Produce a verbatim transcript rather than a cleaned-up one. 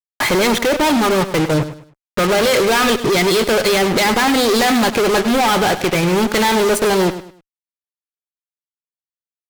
عشان هي مشكلتها الموضوع في الباب. فبلاقي بعمل يعني ايه يعني بعمل لما كده مجموعه بقى كده، يعني ممكن اعمل مثلا